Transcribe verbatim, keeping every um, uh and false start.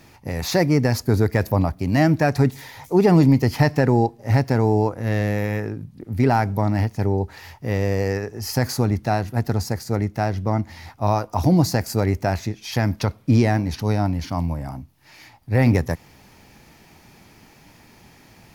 segédeszközöket, van, aki nem. Tehát, hogy ugyanúgy, mint egy hetero, hetero világban, hetero szexualitás, heteroszexualitásban a, a homoszexualitás sem csak ilyen és olyan és amolyan. Rengeteg.